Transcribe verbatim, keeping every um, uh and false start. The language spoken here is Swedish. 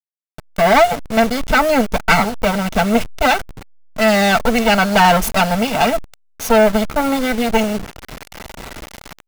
Men vi kan ju inte allt, även om vi kan mycket. Eh, och vill gärna lära oss ännu mer. Så vi kommer ju bjuda in